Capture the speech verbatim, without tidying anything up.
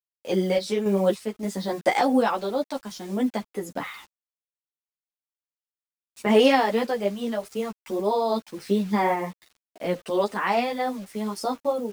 الجيم والفتنس عشان تقوي عضلاتك عشان وانت بتسبح. فهي رياضة جميلة وفيها بطولات وفيها بطولات عالم وفيها سفر